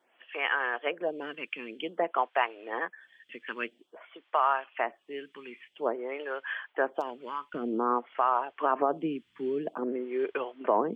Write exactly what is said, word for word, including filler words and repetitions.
fait un règlement avec un guide d'accompagnement. Fait que ça va être super facile pour les citoyens là, de savoir comment faire pour avoir des poules en milieu urbain.